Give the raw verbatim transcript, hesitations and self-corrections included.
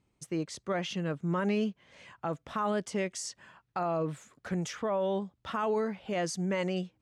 It's the expression of money, of politics, of control. Power has many